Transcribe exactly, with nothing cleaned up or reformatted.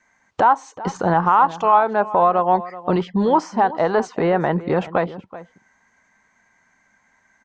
Das ist eine haarsträubende Forderung, und ich muss Herrn Elles vehement widersprechen.